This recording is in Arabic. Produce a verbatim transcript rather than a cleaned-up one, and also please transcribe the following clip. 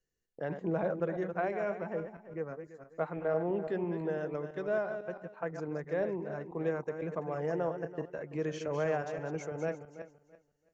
يعني اللي هيقدر يجيب حاجة فهيجيبها. فاحنا ممكن لو كده حتة حجز المكان هيكون لها تكلفة معينة، وحتة تأجير الشواية عشان هنشوي هناك